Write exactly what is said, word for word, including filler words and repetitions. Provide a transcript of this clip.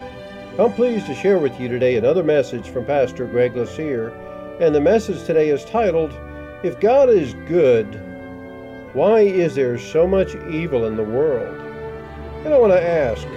I'm pleased to share with you today another message from Pastor Greg Lassier, and the message today is titled, If God is Good, Why is there so much evil in the world? And I want to ask,